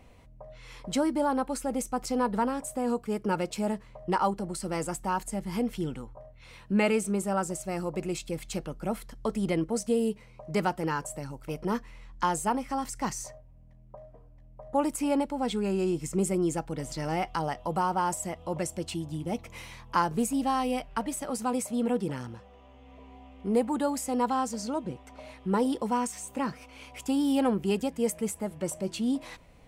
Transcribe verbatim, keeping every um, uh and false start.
Joy byla naposledy spatřena dvanáctého května večer na autobusové zastávce v Henfieldu. Mary zmizela ze svého bydliště v Chapel Croft o týden později, devatenáctého května, a zanechala vzkaz. Policie nepovažuje jejich zmizení za podezřelé, ale obává se o bezpečí dívek a vyzývá je, aby se ozvali svým rodinám. Nebudou se na vás zlobit, mají o vás strach, chtějí jenom vědět, jestli jste v bezpečí